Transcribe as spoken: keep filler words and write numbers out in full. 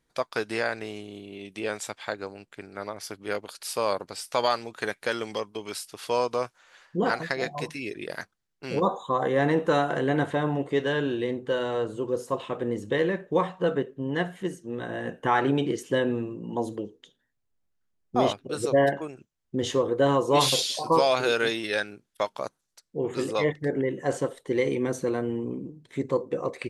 أعتقد يعني دي أنسب حاجة ممكن إن أنا أصف بيها باختصار، بس طبعا ممكن أتكلم برضو باستفاضة عن لا، حاجات كتير يعني. مم. واضحة يعني. انت اللي انا فاهمه كده، اللي انت الزوجة الصالحة بالنسبة لك واحدة بتنفذ م- تعاليم الاسلام مظبوط، مش اه بالظبط، واخداها تكون مش واخداها ظاهر مش فقط. ظاهريا فقط. وفي بالظبط. الاخر للاسف تلاقي مثلا في تطبيقات